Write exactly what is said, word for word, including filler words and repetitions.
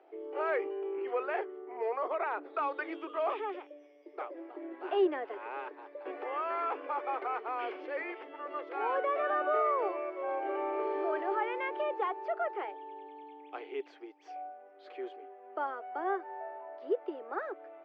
এই কি বললে মনোহরা দাও দেখি দুটো দাও এই নাও দাদা সেই পুরনো স্বাদ ও দাদা বাবু মনোহরা না খেয়ে যাচ্ছ কোথায় I hate sweets excuse me বাবা কি দিমাগ